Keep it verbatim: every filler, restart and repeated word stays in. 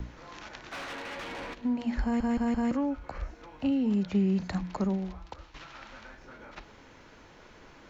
Михаил Круг и Ирина Круг.